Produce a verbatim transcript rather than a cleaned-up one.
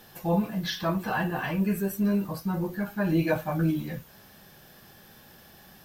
Fromm entstammte einer eingesessenen Osnabrücker Verlegerfamilie.